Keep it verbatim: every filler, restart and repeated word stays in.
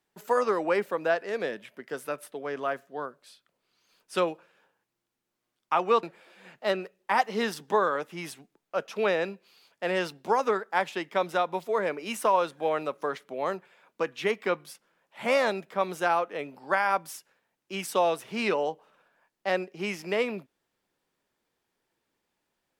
further away from that image because that's the way life works. So I will, and at his birth, he's a twin, and his brother actually comes out before him. Esau is born the firstborn, but Jacob's hand comes out and grabs Esau's heel, and he's named